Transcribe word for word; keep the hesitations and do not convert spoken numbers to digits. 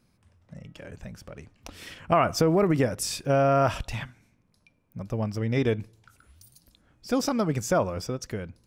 There you go. Thanks, buddy. All right, so what do we get? Uh, damn. Not the ones that we needed. Still some that we can sell, though, so that's good.